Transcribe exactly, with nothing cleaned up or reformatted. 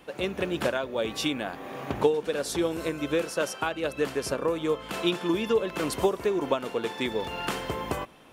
entre Nicaragua y China. Cooperación en diversas áreas del desarrollo, incluido el transporte urbano colectivo.